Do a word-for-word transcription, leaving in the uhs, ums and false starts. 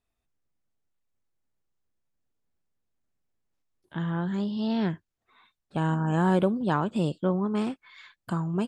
Ờ hay ha. Trời ơi đúng giỏi thiệt luôn á má. Còn mấy